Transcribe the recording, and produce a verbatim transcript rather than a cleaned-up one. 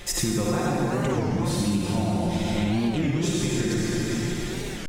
To the Latin word meaning home, in English speakers